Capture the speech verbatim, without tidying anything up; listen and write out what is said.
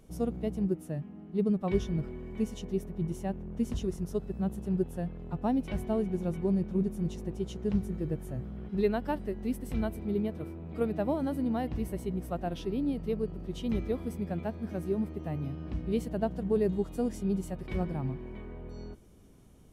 сорок пять мегабайт, либо на повышенных тысяча триста пятьдесят — тысяча восемьсот пятнадцать мегабайт, а память осталась без разгона и трудится на частоте четырнадцать гигагерц. Длина карты триста семнадцать миллиметров. Кроме того, она занимает три соседних слота расширения и требует подключения трех восьмиконтактных разъемов питания. Весит адаптер более двух целых семи десятых килограмма.